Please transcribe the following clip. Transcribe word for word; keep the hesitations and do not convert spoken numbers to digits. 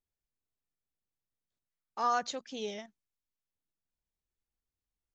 Aa, çok iyi.